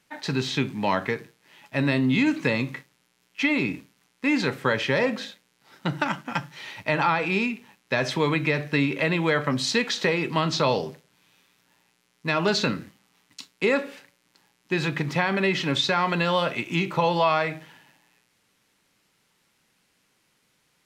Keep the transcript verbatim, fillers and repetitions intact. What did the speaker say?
to the supermarket, and then you think, gee, these are fresh eggs. And that is, that's where we get the anywhere from six to eight months old. Now listen, if there's a contamination of Salmonella, E. coli,